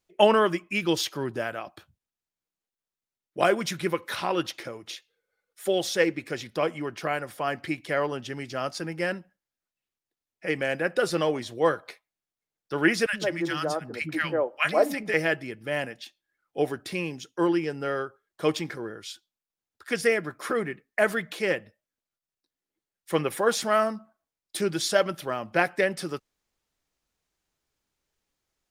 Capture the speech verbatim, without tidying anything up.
owner of the Eagles screwed that up. Why would you give a college coach full say because you thought you were trying to find Pete Carroll and Jimmy Johnson again? Hey, man, that doesn't always work. The reason that Jimmy, Jimmy Johnson, Johnson and Pete, Pete Carroll, Carroll, why do you think they had the advantage over teams early in their coaching careers? Because they had recruited every kid from the first round to the seventh round, back then to the